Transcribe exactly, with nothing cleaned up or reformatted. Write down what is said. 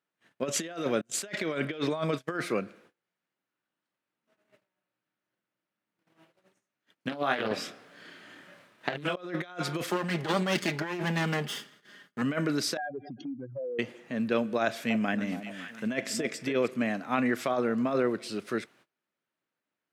What's the other one? The second one goes along with the first one. No idols. Have no other gods before me. Don't make a graven image. Remember the Sabbath to keep it holy, and don't blaspheme my name. The next six deal with man. Honor your father and mother, which is the first